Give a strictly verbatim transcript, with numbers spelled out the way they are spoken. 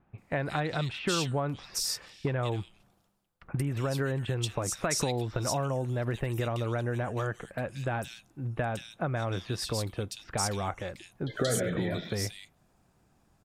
And I, I'm sure once, you know, these render engines like Cycles and Arnold and everything get on the render network, uh, that that amount is just going to skyrocket. It's really cool to see.